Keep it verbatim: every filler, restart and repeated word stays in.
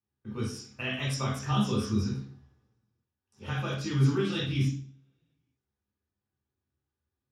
was an Xbox console exclusive. Yeah. Half-Life two was originally P C.